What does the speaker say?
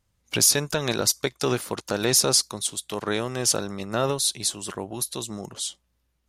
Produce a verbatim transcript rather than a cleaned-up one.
Presentan el aspecto de fortalezas con sus torreones almenados y sus robustos muros.